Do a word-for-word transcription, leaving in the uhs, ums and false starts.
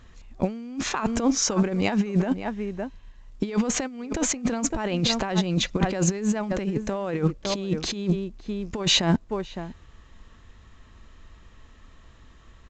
um fato um sobre fato a minha vida. A minha vida. E eu vou ser muito, assim, transparente, tá, gente? Porque às vezes é um território que, que, que poxa, poxa...